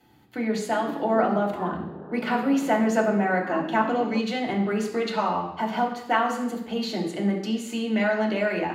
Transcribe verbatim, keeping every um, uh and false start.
For yourself or a loved one, Recovery Centers of America, Capital Region, and Bracebridge Hall have helped thousands of patients in the D C, Maryland area.